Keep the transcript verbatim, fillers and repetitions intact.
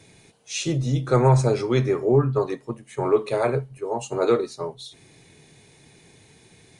Chidi commence à jouer des rôles dans des productions locales durant son adolescence.